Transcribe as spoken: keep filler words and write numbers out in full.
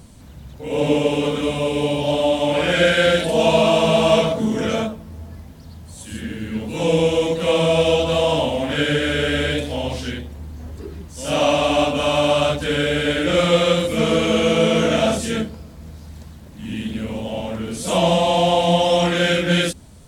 Odorant les trois couleurs, sur vos corps dans les tranchées, s'abattait le feu l'acier, ignorant le sang, les blessures.